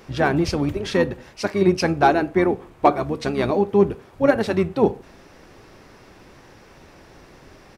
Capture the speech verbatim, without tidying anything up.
Diyan sa waiting shed sa kilid sang dalan pero pag abot sang iya nga utod, wala na siya didto.